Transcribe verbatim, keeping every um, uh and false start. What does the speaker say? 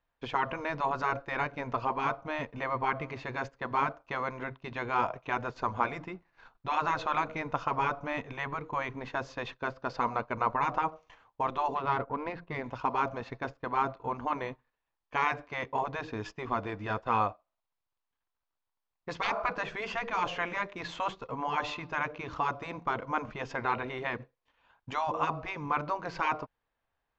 तो शॉर्टन ने दो हज़ार तेरह के इंतखाबात में लेबर पार्टी की शिकस्त के बाद केविन रुड की जगह क़यादत संभाली थी। दो हज़ार सोलह के इंतखाबात में लेबर को एक नशस्त से शिकस्त का सामना करना पड़ा था और दो हज़ार उन्नीस के इंतखाबात में शिकस्त के बाद उन्होंने कायद के ओहदे से इस्तीफा दे दिया था। इस बात पर तशवीश है कि ऑस्ट्रेलिया की सुस्त मुआशी तरक्की ख़वातीन पर मनफी असर डाल रही है, जो अब भी मर्दों के साथ